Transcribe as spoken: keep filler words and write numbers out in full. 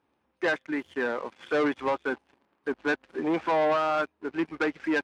kerstliedje of zoiets was het. Het werd in ieder geval, uh, het liep een beetje via